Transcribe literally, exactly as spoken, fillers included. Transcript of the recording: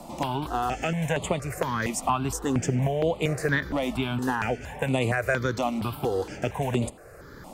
Uh, under twenty-fives are listening to more internet radio now than they have ever done before, according to